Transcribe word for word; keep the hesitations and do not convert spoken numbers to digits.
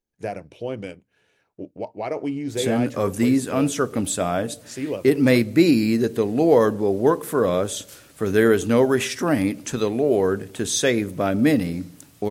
that employment, why don't we use A I to of these uncircumcised? It may be that the Lord will work for us, for there is no restraint to the Lord to save by many.